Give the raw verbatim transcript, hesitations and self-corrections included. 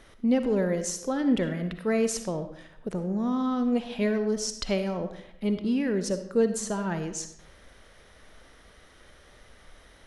Nibbler is slender and graceful, with a long, hairless tail and ears of good size.